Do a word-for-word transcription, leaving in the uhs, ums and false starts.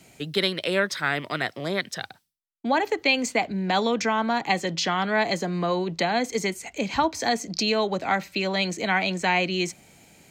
getting airtime on Atlanta. One of the things that melodrama as a genre, as a mode does, is it's, it helps us deal with our feelings and our anxieties